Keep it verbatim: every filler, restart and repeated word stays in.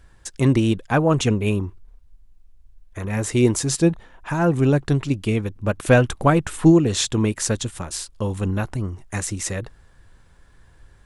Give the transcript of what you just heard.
Indeed, I want your name." And as he insisted, Hal reluctantly gave it, but felt quite foolish to make such a fuss over nothing, as he said.